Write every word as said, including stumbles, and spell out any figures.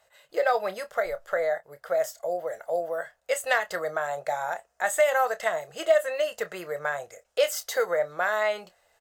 You know, when you pray a prayer request over and over, it's not to remind God. I say it all the time. He doesn't need to be reminded. It's to remind